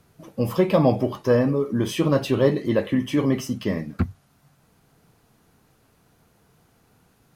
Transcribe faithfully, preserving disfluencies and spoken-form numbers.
ont fréquemment pour thème le surnaturel et la culture mexicaine.